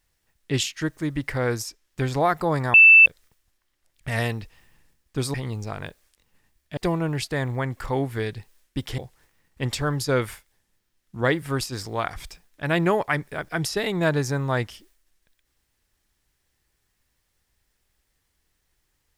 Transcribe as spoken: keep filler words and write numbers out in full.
is strictly because there's a lot going on with it, and there's opinions on it. I don't understand when COVID became in terms of right versus left. And I know I'm I'm saying that as in like